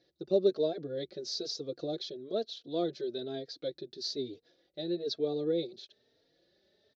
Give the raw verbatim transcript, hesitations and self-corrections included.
The public library consists of a collection much larger than I expected to see, and it is well arranged.